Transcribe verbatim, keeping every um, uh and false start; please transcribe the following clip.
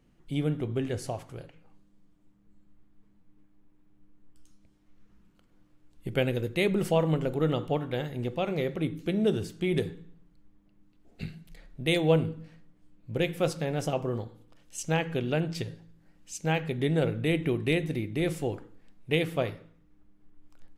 even to build a software. இப்போ எனக்கு அந்த டேபிள் ஃபார்மெட்டில் கூட நான் போட்டுட்டேன். இங்கே பாருங்கள் எப்படி பின்னுது ஸ்பீடு. டே ஒன் பிரேக்ஃபாஸ்ட் நான் என்ன சாப்பிடணும், ஸ்நாக்கு லஞ்சு, ஸ்நாக்கு டின்னர், டே two, day three, day four, day five.